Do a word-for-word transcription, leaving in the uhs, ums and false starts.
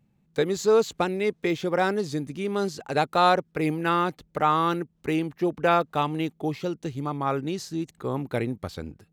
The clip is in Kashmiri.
تٔمِس ٲس پنِنہِ پیشورانہٕ زِنٛدگی منٛز اداکار پریم ناتھ، پران، پریم چوپڑا، کامنی کوشل تہٕ ہیما مالنی سۭتۍ کٲم کرٕنۍ پسنٛد۔